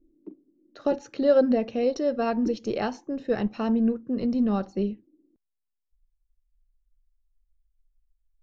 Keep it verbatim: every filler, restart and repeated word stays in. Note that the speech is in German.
Trotz klirrender Kälte wagen sich die ersten für ein paar Minuten in die Nordsee.